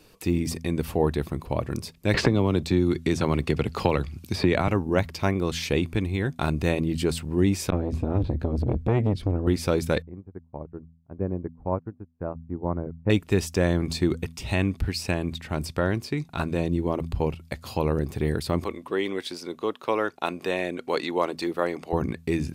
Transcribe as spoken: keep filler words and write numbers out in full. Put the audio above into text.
these in the four different quadrants. Next thing I want to do is I want to give it a color. So you add a rectangle shape in here, and then you just resize that. It goes a bit big. You just want to resize that into the quadrant. And then in the quadrant itself, you want to take this down to a ten percent transparency, and then you want to put a color into there. So I'm putting green, which is a good color. And then what you want to do, very important, is